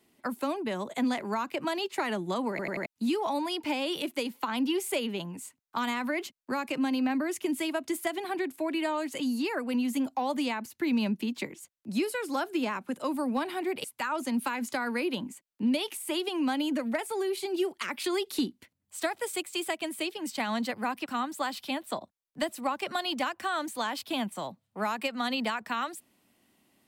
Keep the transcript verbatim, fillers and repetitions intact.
or phone bill and let Rocket Money try to lower it. You only pay if they find you savings. On average, Rocket Money members can save up to seven hundred forty dollars a year when using all the app's premium features. Users love the app with over one hundred thousand five-star ratings. Make saving money the resolution you actually keep. Start the sixty-second savings challenge at rocket.com slash cancel. That's rocketmoney.com slash cancel. rocketmoney.com